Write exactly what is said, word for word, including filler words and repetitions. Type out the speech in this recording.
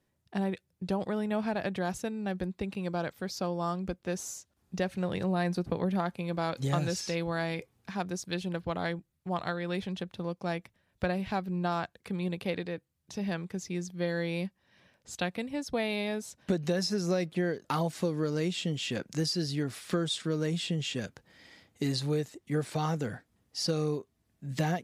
and I don't really know how to address it, and I've been thinking about it for so long, but this definitely aligns with what we're talking about yes. on this day where I have this vision of what I want our relationship to look like, but I have not communicated it to him because he is very stuck in his ways. But this is like your alpha relationship. This is your first relationship is with your father. So that